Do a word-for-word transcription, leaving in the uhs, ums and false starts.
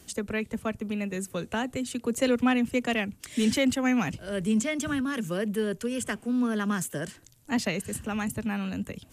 niște proiecte foarte bine dezvoltate și cu țeluri mari în fiecare an, din ce în ce mai mari. Din ce în ce mai mari, văd. Tu ești acum la master. Așa este, sunt la master în anul întâi.